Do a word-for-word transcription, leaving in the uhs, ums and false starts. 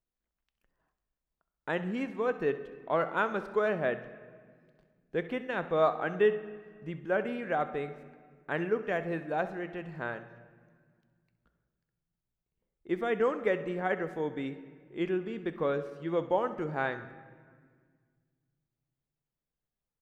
And he's worth it, or I'm a squarehead. The kidnapper undid the bloody wrappings and looked at his lacerated hand. If I don't get the hydrophobia, it'll be because you were born to hang.